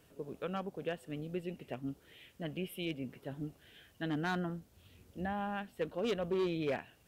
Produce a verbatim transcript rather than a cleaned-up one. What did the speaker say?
ono aboko jasme nyi bezi nkita ho na D C A di nkita ho na nananom na se ko ye no be ya